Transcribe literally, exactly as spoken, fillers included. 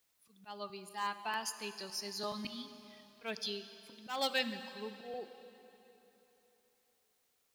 Futbalový zápas tejto sezóny proti futbalovému klubu